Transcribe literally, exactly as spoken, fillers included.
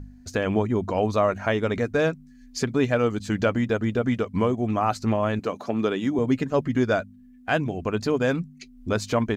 understand what your goals are and how you're going to get there, simply head over to w w w dot mogul mastermind dot com dot a u where we can help you do that and more. But until then, let's jump in.